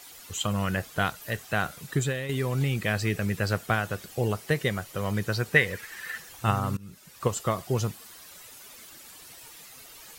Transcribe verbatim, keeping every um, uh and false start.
kun sanoin, että, että kyse ei ole niinkään siitä, mitä sä päätät olla tekemättä, vaan mitä sä teet. Mm. Ähm, koska kun sä